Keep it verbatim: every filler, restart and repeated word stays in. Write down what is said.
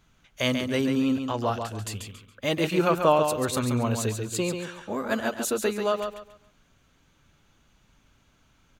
and they mean a lot to the team. And if you have thoughts or something you want to say to the team, or an episode that you loved,